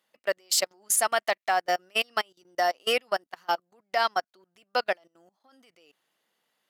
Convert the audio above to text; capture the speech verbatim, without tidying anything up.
ಪ್ರದೇಶವು ಸಮತಟ್ಟಾದ ಮೇಲ್ಮೈಯಿಂದ ಏರುವಂತಹ ಗುಡ್ಡ ಮತ್ತು ದಿಬ್ಬಗಳನ್ನು ಹೊಂದಿದೆ.